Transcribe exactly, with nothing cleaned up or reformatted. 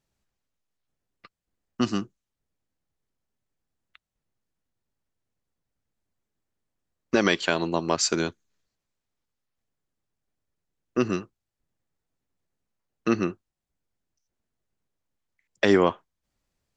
Hı hı. Ne mekanından bahsediyorsun? Hı hı. Hı hı. Eyvah.